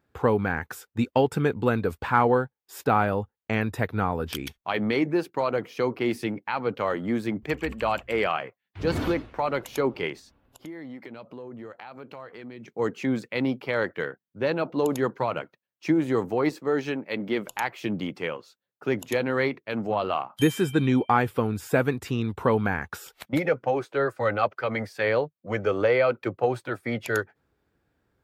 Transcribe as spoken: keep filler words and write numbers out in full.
Pro Max, the ultimate blend of power, style, and technology. I made this product showcasing avatar using Pipit dot A I. Just click Product Showcase. Here you can upload your avatar image or choose any character. Then upload your product. Choose your voice version and give action details. Click Generate and voila. This is the new iPhone seventeen Pro Max. Need a poster for an upcoming sale? With the layout to poster feature,